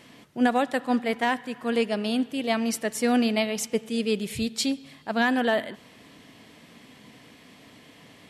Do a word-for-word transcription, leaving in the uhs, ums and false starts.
Una volta completati i collegamenti, le amministrazioni nei rispettivi edifici avranno la